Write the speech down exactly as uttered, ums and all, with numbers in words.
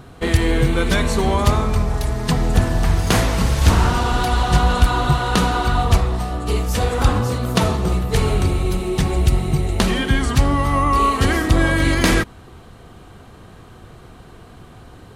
And the next one. It's erupting from within. It is moving me.